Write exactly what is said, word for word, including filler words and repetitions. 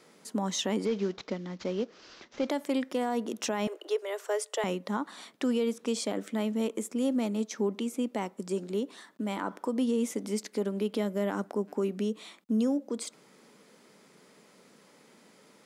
Moisturiser use करना चाहिए। Cetaphil का ये ट्राई ये मेरा फर्स्ट ट्राई था। टू ईयर इसकी शेल्फ़ लाइफ है, इसलिए मैंने छोटी सी पैकेजिंग ली। मैं आपको भी यही सजेस्ट करूँगी कि अगर आपको कोई भी न्यू कुछ